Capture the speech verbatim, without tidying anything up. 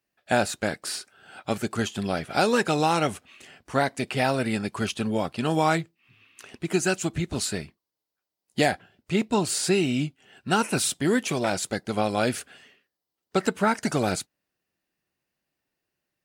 aspects of the Christian life. I like a lot of practicality in the Christian walk. You know why? Because that's what people see. Yeah, people see not the spiritual aspect of our life, but the practical aspect.